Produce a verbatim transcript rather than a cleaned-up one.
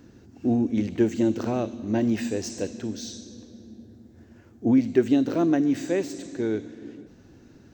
où il deviendra manifeste à tous, où il deviendra manifeste que